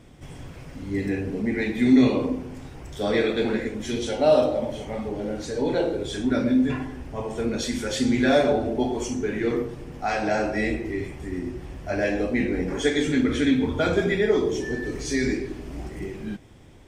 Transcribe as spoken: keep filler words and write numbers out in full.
Y en el dos mil veintiuno todavía no tenemos la ejecución cerrada, estamos cerrando balance ahora, pero seguramente vamos a tener una cifra similar o un poco superior a la, de, este, a la del dos mil veinte. O sea que es una inversión importante en dinero, por supuedo, excede